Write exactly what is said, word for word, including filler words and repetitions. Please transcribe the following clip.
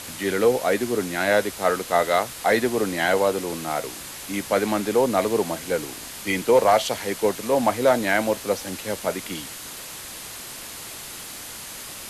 జైలులో ఐదుగురు న్యాయాధికారులు కాగా ఐదుగురు న్యాయవాదులు ఉన్నారు. ఈ పది మందిలో నలుగురు మహిళలు. దీంతో రాష్ట్ర హైకోర్టులో మహిళా న్యాయమూర్తుల సంఖ్య పదికి